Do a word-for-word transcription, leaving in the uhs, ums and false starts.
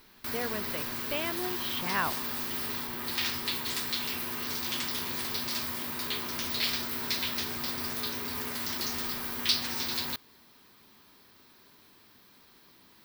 There was a family shout.